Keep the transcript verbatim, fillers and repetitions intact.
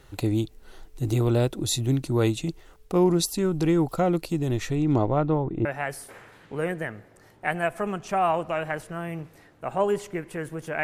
کوي. د دې ولایت اوسیدونکي وایي چې په وروستیو دریو کالو کې د نشهیي موادو has learned them and from a child though has known the holy scriptures which are